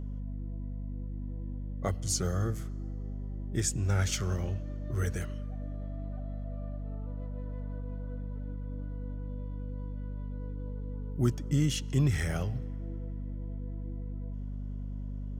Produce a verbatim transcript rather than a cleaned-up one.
Observe its natural rhythm. With each inhale,